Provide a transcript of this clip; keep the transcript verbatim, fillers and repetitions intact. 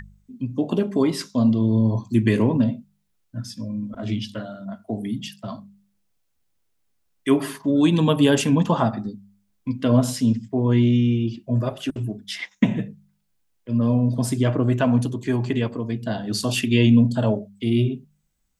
Um pouco depois, quando liberou, né? Assim, um- a gente tá na Covid e tal. Eu fui numa viagem muito rápida. Então, assim, foi um vapt-vupt. Eu não consegui aproveitar muito do que eu queria aproveitar. Eu só cheguei aí num karaokê,